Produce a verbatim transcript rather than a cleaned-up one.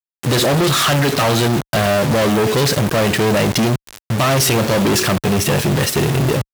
there's almost one hundred thousand uh, more locals employed in twenty nineteen by Singapore-based companies that have invested in India.